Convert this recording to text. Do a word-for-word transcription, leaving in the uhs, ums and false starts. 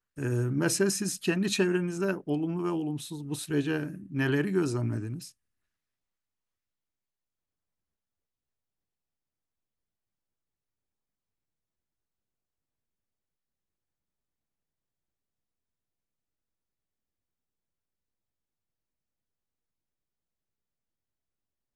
Ee, mesela siz kendi çevrenizde olumlu ve olumsuz bu sürece neleri gözlemlediniz?